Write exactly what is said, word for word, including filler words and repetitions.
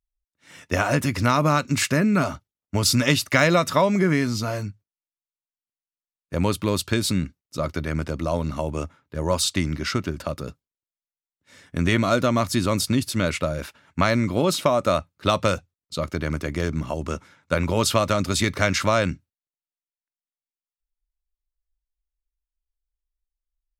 Der alte Knabe hat einen Ständer. Muss ein echt geiler Traum gewesen sein. »Der muss bloß pissen«, sagte der mit der blauen Haube, der Rothstein geschüttelt hatte. »In dem Alter macht sie sonst nichts mehr steif. Mein Großvater...« »Klappe«, sagte der mit der gelben Haube. »Dein Großvater interessiert kein Schwein.«